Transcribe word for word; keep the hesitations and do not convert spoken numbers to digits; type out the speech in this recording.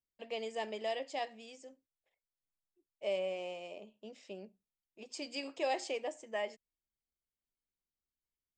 Organizar melhor, eu te aviso. É, enfim. E te digo o que eu achei da cidade.